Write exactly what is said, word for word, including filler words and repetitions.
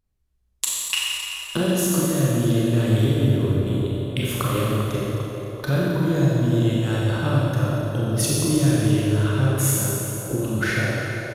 Ansi kuri yabaire nayiha enyonyi efuka y'amate kandi kuri yabaire nagihaata omusyo guri yabaire nahatisa omushara.